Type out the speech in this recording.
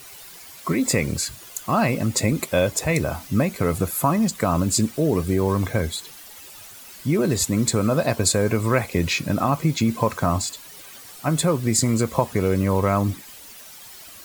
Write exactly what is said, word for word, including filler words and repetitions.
Greetings! I am Tink Er Taylor, maker of the finest garments in all of the Aurum Coast. You are listening to another episode of Wreckage, an R P G podcast. I'm told these things are popular in your realm.